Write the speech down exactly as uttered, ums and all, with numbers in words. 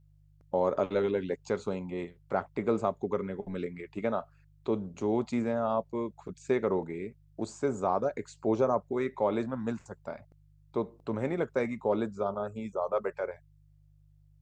और अलग अलग लेक्चर्स होंगे, प्रैक्टिकल्स आपको करने को मिलेंगे, ठीक है ना। तो जो चीजें आप खुद से करोगे उससे ज्यादा एक्सपोजर आपको एक कॉलेज में मिल सकता है। तो तुम्हें नहीं लगता है कि कॉलेज जाना ही ज्यादा बेटर है?